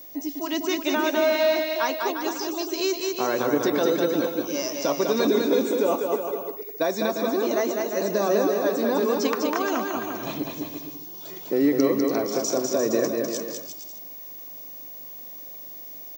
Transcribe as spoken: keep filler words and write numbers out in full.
For the chicken out there, I cook this for me to eat. Alright, I'm going to take a little bit. Yeah. So I put them in the little stuff. That's enough for me? Yeah, that's enough. That's enough? Chick, chick, chick. There you go. Alright, put some side there.